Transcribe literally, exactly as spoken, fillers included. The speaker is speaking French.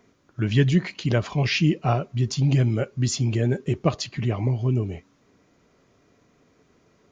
Le viaduc qui la franchit à Bietigheim-Bissingen est particulièrement renommé.